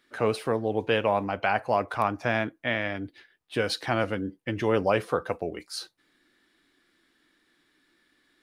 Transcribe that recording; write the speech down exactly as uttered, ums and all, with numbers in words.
coast for a little bit on my backlog content and just kind of en- enjoy life for a couple of weeks.